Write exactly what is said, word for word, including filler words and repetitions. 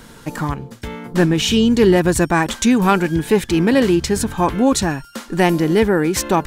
Icon. The machine delivers about two hundred fifty milliliters of hot water, then delivery stops